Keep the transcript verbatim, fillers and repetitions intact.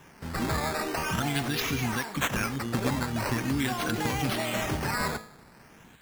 Angesichts des Insektensterbens bewundern C E O jetzt ein Forschungs